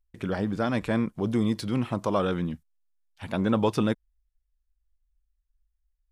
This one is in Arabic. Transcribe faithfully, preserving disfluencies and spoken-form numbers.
الوحيد بتاعنا كان what do we need to do ان احنا نطلع revenue. احنا عندنا bottleneck